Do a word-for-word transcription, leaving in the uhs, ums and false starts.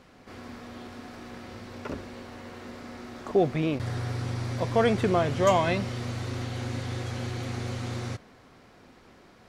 Cool beam. According to my drawing,